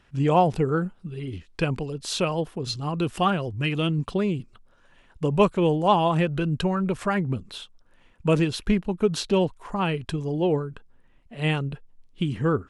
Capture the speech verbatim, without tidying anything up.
The altar, the temple itself, was now defiled, made unclean. The book of the law had been torn to fragments, but his people could still cry to the Lord, and he heard.